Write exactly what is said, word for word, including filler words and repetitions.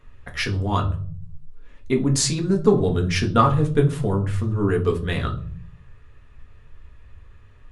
Action one. It would seem that the woman should not have been formed from the rib of man.